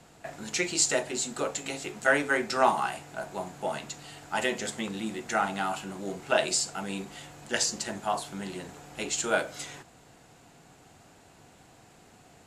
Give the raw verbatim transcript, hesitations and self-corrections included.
The tricky step is you've got to get it very, very dry at one point. I don't just mean leave it drying out in a warm place, I mean less than ten parts per million H two O.